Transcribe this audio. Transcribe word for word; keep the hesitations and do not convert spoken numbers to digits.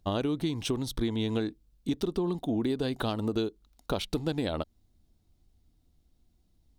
ആരോഗ്യ ഇൻഷുറൻസ് പ്രീമിയങ്ങൾ ഇത്രത്തോളം കൂടിയതായി കാണുന്നത് കഷ്ടം തന്നെയാണ്.